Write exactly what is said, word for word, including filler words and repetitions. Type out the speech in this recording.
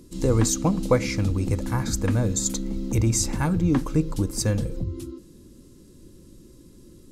There is one question we get asked the most. It is, how do you click with Zono?